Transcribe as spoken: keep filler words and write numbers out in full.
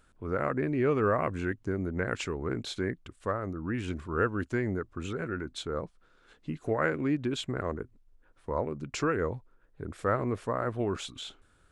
without any other object than the natural instinct to find the reason for everything that presented itself, he quietly dismounted, followed the trail, and found the five horses.